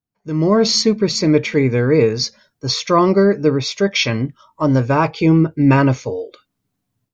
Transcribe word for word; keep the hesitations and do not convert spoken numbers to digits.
The more supersymmetry there is, the stronger the restriction on the vacuum manifold.